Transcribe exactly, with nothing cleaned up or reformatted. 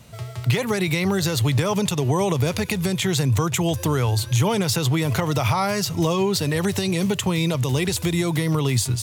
Get ready, gamers, as we delve into the world of epic adventures and virtual thrills. Join us as we uncover the highs, lows, and everything in between of the latest video game releases.